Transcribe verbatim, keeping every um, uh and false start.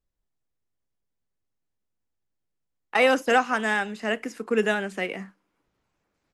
ايوه الصراحه انا مش هركز في كل ده وانا سايقه.